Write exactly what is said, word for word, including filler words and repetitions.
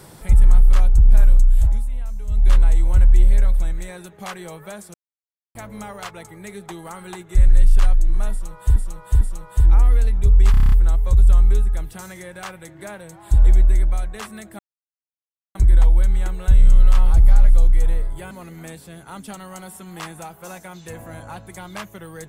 Painting my foot off the pedal. You see I'm doing good, now you wanna be here, don't claim me as a part of your vessel. Capping my rap like you niggas do, I'm really getting this shit off the muscle. So, so, I don't really do beef, and I'm focused on music, I'm trying to get out of the gutter. If you think about this and then come get up with me, I'm letting you know I gotta go get it. Yeah, I'm on a mission, I'm trying to run up some mans, I feel like I'm different, I think I'm meant for the rich.